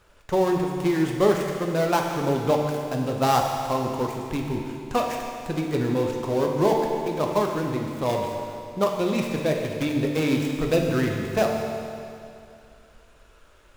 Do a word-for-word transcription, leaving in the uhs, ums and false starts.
Torrent of tears burst from their lachrymal duct, and the vast concourse of people, touched to the innermost core, broke into heart-rending sobs, not the least affected being the aged prebendary himself.